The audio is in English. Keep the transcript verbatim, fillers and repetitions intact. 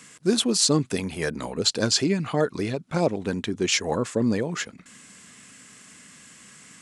This was something he had noticed as he and Hartley had paddled into the shore from the ocean.